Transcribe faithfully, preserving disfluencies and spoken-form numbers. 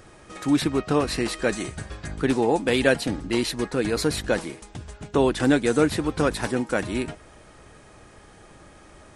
두 시부터 세 시까지, 그리고 매일 아침 네 시부터 여섯 시까지, 또 저녁 여덟 시부터 자정까지